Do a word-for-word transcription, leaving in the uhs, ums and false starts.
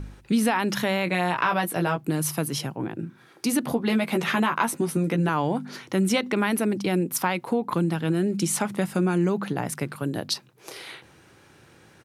Visa-Anträge, Arbeitserlaubnis, Versicherungen. Diese Probleme kennt Hanna Asmussen genau, denn sie hat gemeinsam mit ihren zwei Co-Gründerinnen die Softwarefirma Localize gegründet.